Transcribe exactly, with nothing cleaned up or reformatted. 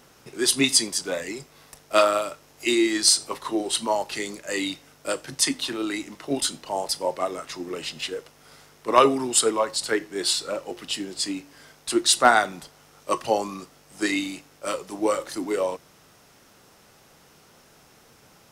This meeting today uh, is, of course, marking a, a particularly important part of our bilateral relationship, but I would also like to take this uh, opportunity to expand upon the, uh, the work that we are